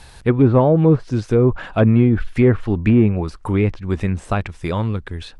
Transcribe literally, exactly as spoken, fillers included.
It was almost as though a new fearful being was created within sight of the onlookers.